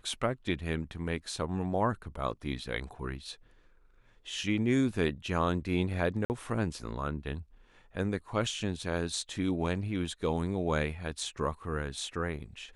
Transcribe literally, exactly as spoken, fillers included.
expected him to make some remark about these enquiries. She knew that John Dean had no friends in London, and the questions as to when he was going away had struck her as strange.